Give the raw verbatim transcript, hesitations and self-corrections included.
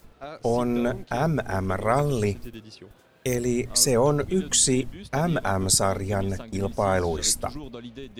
on M M-ralli, eli se on yksi M M-sarjan kilpailuista.